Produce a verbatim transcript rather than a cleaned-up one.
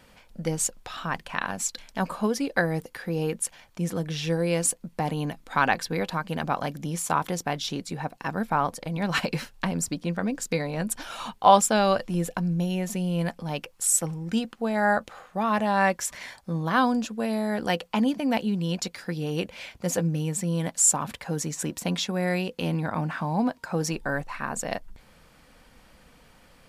this podcast. Now, Cozy Earth creates these luxurious bedding products. We are talking about like the softest bed sheets you have ever felt in your life. I'm speaking from experience. Also, these amazing like sleepwear products, loungewear, like anything that you need to create this amazing soft, cozy sleep sanctuary in your own home, Cozy Earth has it.